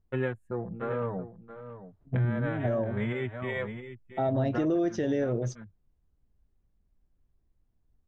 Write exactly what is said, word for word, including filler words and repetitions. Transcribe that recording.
Olha só, não. Cara, Não. realmente A mãe não que dá pra, lute não ali, dá os pra.